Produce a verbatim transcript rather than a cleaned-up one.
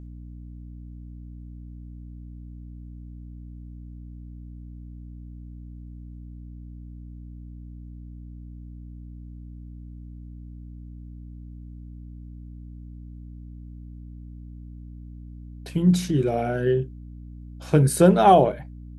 听起来很深奥哎。